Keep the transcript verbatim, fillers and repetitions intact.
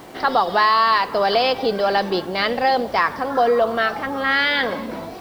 เขาบอกว่าตัวเลขฮินดูอาราบิกนั้นเริ่มจากข้างบนลงมาข้างล่าง